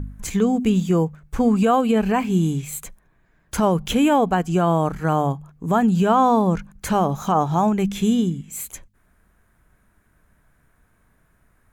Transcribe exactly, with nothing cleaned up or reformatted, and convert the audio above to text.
مطلوبی و پویای رهیست، تا که یابد یار را وان یار تا خواهان کیست.